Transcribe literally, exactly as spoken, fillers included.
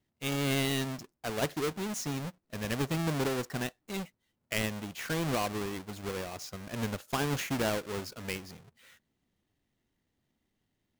And I liked the opening scene, and then everything in the middle was kind of eh, and the train robbery was really awesome, and then the final shootout was amazing.